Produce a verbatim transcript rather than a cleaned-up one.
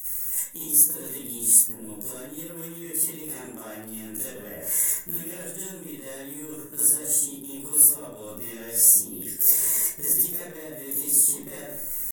ಈ strategisk modelирование телекомпании эн тэ вэ. Награжден медалью защитнику свободы России. С декабря две тысячи пятого